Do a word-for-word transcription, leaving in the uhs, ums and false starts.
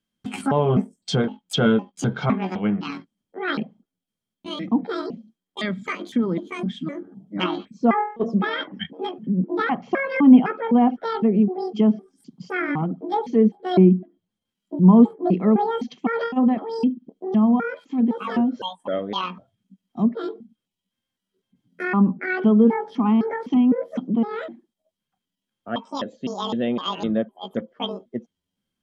Oh, to to to cover the window. Right. Okay. They're truly functional. Right. So that that's on the upper left that you just saw. This is the most the earliest photo that we know of for the house. So yeah. Okay. Um, the little triangle thing there. I can't see anything. I mean, the, the pretty, it's